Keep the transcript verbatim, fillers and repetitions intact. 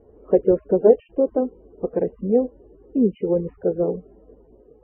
Хотел сказать что-то, покраснел и ничего не сказал.